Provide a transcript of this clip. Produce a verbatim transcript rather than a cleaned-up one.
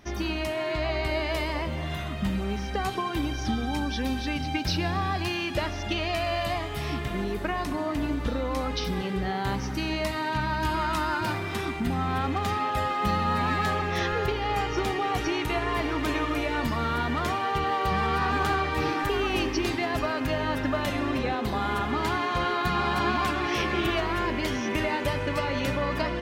Мы с тобой не сможем жить в печали и тоске, не прогоним прочь ненастья. Мама, без ума тебя люблю я, мама, и тебя боготворю я, мама.